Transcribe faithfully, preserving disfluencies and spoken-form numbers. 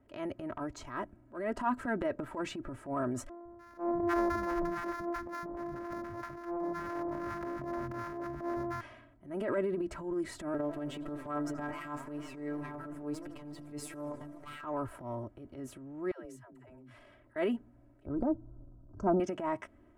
and in our chat. We're going to talk for a bit before she performs. And then get ready to be totally startled when she performs about halfway through, how her voice becomes visceral and powerful. It is really something. Ready? Here we go. Tanya Tagaq.